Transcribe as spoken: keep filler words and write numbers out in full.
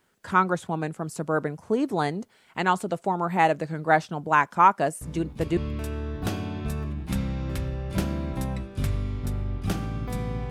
congresswoman from suburban Cleveland, and also the former head of the Congressional Black Caucus, the Du-